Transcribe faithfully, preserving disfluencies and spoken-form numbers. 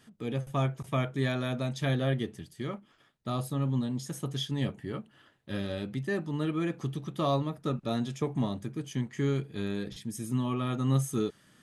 Böyle farklı farklı yerlerden çaylar getirtiyor. Daha sonra bunların işte satışını yapıyor. Ee, bir de bunları böyle kutu kutu almak da bence çok mantıklı. Çünkü e, şimdi sizin oralarda nasıl